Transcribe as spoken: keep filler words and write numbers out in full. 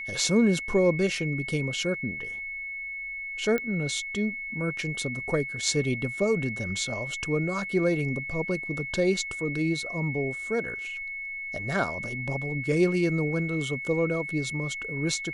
as soon as prohibition became a certainty, certain astute merchants of the Quaker City devoted themselves to inoculating the public with a taste for these humble fritters, and now they bubble gaily in the windows of Philadelphia's most aristocratic